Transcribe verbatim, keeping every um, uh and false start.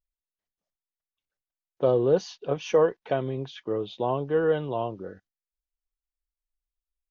The list of shortcomings grows longer and longer.